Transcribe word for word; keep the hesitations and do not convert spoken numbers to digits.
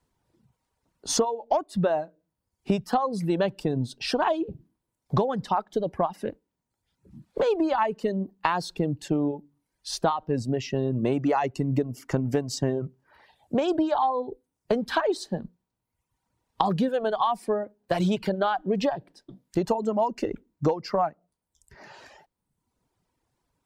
So Utbah, he tells the Meccans, should I go and talk to the Prophet? Maybe I can ask him to stop his mission. Maybe I can convince him. Maybe I'll entice him. I'll give him an offer that he cannot reject. He told him, okay, go try.